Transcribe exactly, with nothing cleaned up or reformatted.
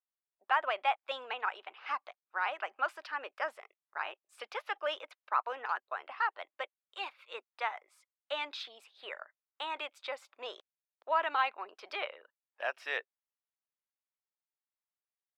By the way, that thing may not even happen, right? Like, most of the time it doesn't, right? Statistically, it's probably not going to happen. But if it does, and she's here, and it's just me, what am I going to do? That's it.